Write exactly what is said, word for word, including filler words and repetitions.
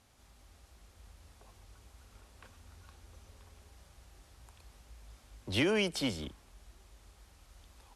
じゅういちじ。